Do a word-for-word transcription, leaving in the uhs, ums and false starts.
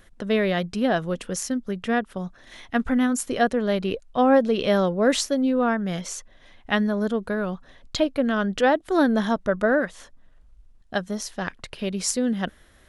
the very idea of which was simply dreadful, and pronounced the other lady horridly ill, worse than you are, miss, and the little girl taken on dreadful in the hupper berth. Of this fact Katy soon had